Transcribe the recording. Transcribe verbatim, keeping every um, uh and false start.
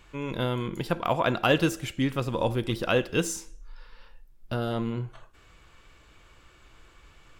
Ähm, ich habe auch ein altes gespielt, was aber auch wirklich alt ist. Ähm,